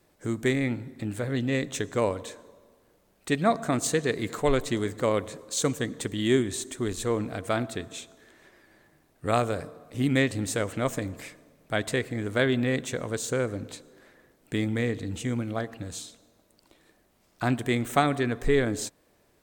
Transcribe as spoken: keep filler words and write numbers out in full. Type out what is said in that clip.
who being in very nature God, did not consider equality with God something to be used to his own advantage. Rather, he made himself nothing by taking the very nature of a servant, being made in human likeness. And being found in appearance